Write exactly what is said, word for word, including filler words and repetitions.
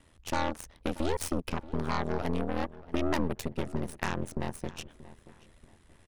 Charles, if you see Captain Harville anywhere, remember to give Miss Anne's message.